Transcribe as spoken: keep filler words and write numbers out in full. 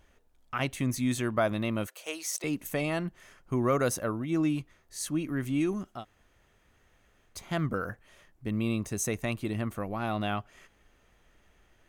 iTunes user by the name of K-State Fan, who wrote us a really sweet review. Uh, Timber. Been meaning to say thank you to him for a while now.